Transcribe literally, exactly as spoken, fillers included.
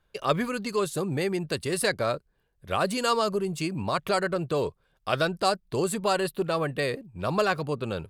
అభివృద్ధి కోసం మేం ఇంత చేసాక, రాజీనామా గురించి మాట్లాడటంతో అదంతా తోసిపారేస్తున్నావంటే నమ్మలేకపోతున్నాను.